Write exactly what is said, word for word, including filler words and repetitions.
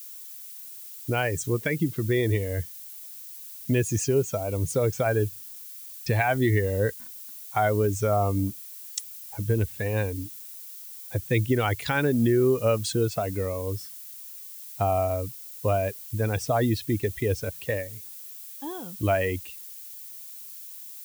Nice. Well, thank you for being here, Missy Suicide. I'm so excited to have you here. I was, um, I've been a fan. I think, you know, I kind of knew of Suicide Girls, uh, but then I saw you speak at P S F K. Oh. Like